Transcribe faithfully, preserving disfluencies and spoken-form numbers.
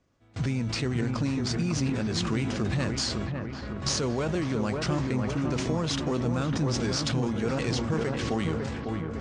The interior cleans easy and is great for pets. So whether you like tromping through the forest or the mountains, this Toyota is perfect for you.